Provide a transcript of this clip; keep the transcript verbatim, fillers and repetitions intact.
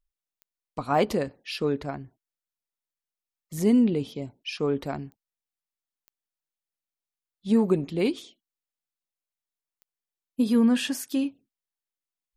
breite Schultern, sinnliche Schultern, jugendlich, юношеский,